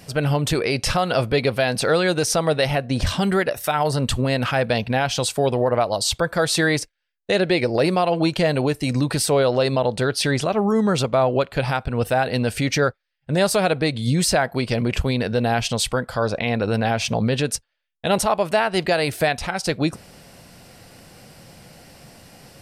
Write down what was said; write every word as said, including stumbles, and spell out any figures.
has been home to a ton of big events. Earlier this summer, they had the one hundred thousand to win High Bank Nationals for the World of Outlaws Sprint Car Series. They had a big late model weekend with the Lucas Oil Late Model Dirt Series. A lot of rumors about what could happen with that in the future. And they also had a big U S A C weekend between the National Sprint Cars and the National Midgets. And on top of that, they've got a fantastic week